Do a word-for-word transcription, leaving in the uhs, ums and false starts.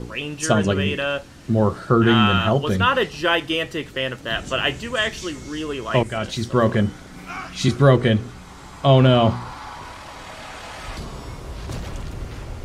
ranger Sounds in the like beta. More hurting uh, than helping. Was not a gigantic fan of that, but I do actually really like. Oh god, this, she's so. broken. She's broken. Oh no.